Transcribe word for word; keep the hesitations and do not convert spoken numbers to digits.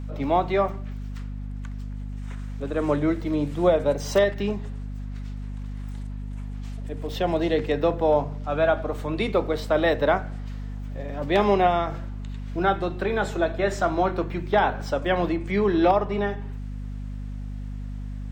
Timoteo, vedremo gli ultimi due versetti e possiamo dire che dopo aver approfondito questa lettera eh, abbiamo una, una dottrina sulla Chiesa molto più chiara, sappiamo di più l'ordine